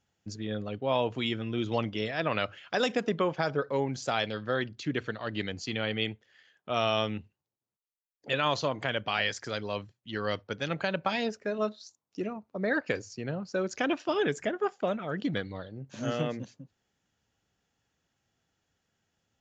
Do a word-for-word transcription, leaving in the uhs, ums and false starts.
being like, well, if we even lose one game, I don't know. I like that they both have their own side and they're very two different arguments. You know what I mean? Um, and also I'm kind of biased because I love Europe, but then I'm kind of biased because I love, you know, Americas, you know, so it's kind of fun. It's kind of a fun argument, Martin. Um,